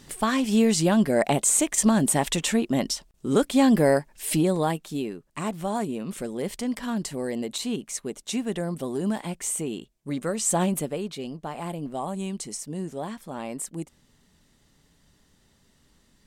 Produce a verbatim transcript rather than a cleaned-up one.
Five years younger at six months after treatment. Look younger, feel like you. Add volume for lift and contour in the cheeks with Juvederm Voluma X C. Reverse signs of aging by adding volume to smooth laugh lines with